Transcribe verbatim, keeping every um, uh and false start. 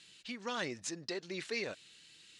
He writhes in deadly fear.